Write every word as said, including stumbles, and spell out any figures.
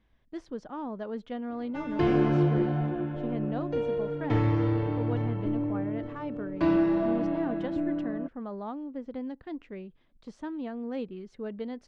This was all that was generally known of her history. She had no visible friends but what had been acquired at Highbury, and was now just returned from a long visit in the country to some young ladies who had been at